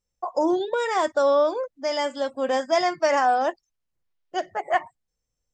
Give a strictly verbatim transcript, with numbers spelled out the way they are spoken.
un maratón de las locuras del emperador.